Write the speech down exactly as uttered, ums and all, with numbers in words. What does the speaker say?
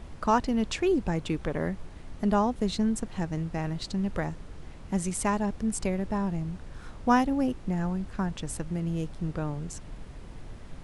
caught in a tree by Jupiter, and all visions of heaven vanished in a breath, as he sat up and stared about him, wide awake now and conscious of many aching bones.